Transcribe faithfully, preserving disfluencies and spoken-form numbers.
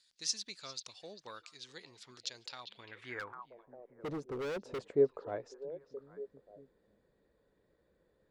This is because the whole work is written from the Gentile point of view. It is the world's history of Christ.